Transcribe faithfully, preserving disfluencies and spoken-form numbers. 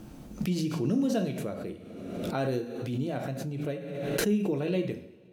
बिजिखौनो मोजाङै थुवाखै आरो बिनि आखान्थिनिफ्राय थै गलायलायदों।